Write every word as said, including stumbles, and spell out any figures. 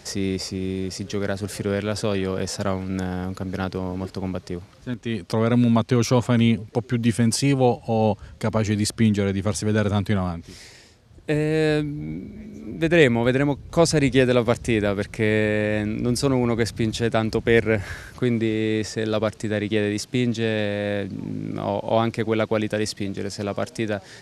Si, si, si giocherà sul filo del rasoio e sarà un, un campionato molto combattivo. Senti, troveremo un Matteo Ciofani un po' più difensivo o capace di spingere, di farsi vedere tanto in avanti? Eh, vedremo, vedremo cosa richiede la partita, perché non sono uno che spinge tanto per, quindi se la partita richiede di spingere ho, ho anche quella qualità di spingere, se la partita